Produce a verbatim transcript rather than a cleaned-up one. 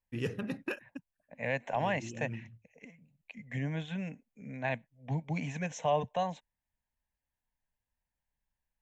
yani. Evet ama Ee, işte yani e, günümüzün yani bu, bu hizmet sağladıktan